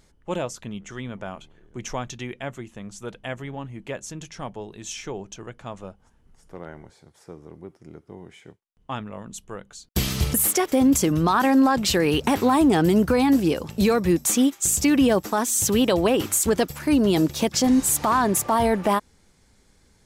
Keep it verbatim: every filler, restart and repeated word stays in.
What else can you dream about? We try to do everything so that everyone who gets into trouble is sure to recover. I'm Lawrence Brooks. Step into modern luxury at Langham in Grandview. Your boutique Studio Plus suite awaits with a premium kitchen, spa-inspired bath.